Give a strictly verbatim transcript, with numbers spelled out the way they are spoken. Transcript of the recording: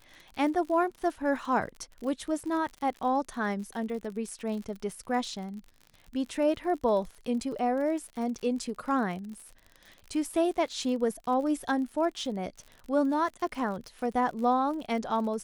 and the warmth of her heart, which was not at all times under the restraint of discretion, betrayed her both into errors and into crimes. To say that she was always unfortunate will not account for that long and almost